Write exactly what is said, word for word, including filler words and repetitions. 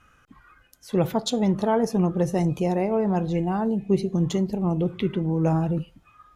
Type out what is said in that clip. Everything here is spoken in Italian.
Sulla faccia ventrale sono presenti areole marginali in cui si concentrano dotti tubulari.